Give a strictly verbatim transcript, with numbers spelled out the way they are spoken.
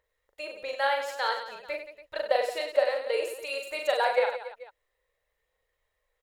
ਤੇ ਬਿਨਾਂ ਇਸ਼ਨਾਨ ਕੀਤੇ ਪ੍ਰਦਰਸ਼ਨ ਕਰਨ ਲਈ ਸਟੇਜ 'ਤੇ ਚੱਲਾ ਗਿਆ।